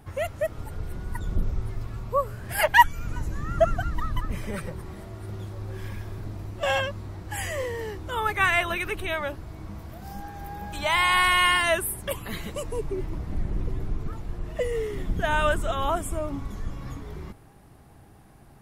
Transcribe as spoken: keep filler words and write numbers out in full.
Oh my God, hey, look at the camera. Yes! That was awesome.